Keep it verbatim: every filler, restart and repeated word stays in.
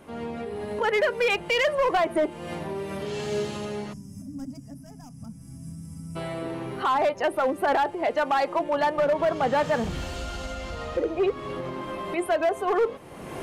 परिणाम मी एकटीनेच भोगायचे. म्हणजे कसं आहे ना आप्पा, हा ह्याच्या संसारात ह्याच्या बायको मुलांबरोबर मजा करणार, मी मी सगळं सोडून